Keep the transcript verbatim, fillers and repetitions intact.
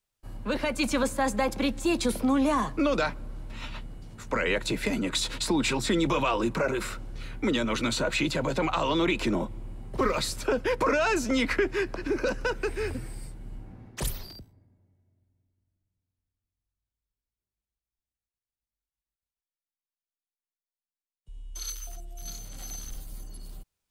Вы хотите воссоздать предтечу с нуля? Ну да. В проекте «Феникс» случился небывалый прорыв. Мне нужно сообщить об этом Алану Рикину. Просто праздник!